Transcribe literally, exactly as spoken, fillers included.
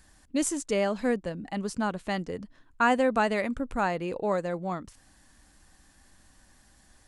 Missus Dale heard them and was not offended, either by their impropriety or their warmth.